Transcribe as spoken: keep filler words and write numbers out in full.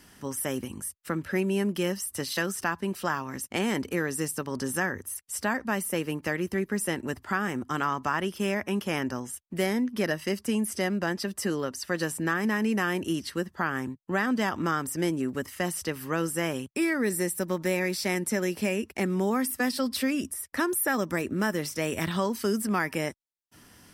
savings. From premium gifts to show-stopping flowers and irresistible desserts, start by saving thirty-three percent with Prime on all body care and candles. Then get a fifteen-stem bunch of tulips for just nine ninety-nine each with Prime. Round out Mom's menu with festive rosé, irresistible berry chantilly cake, and more special treats. Come celebrate Mother's Day at Whole Foods Market.